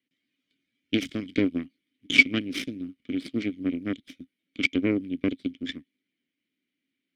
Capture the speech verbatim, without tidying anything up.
Jestem wdowa. Utrzymanie syna, który służy w marynarce, kosztowało mnie bardzo dużo.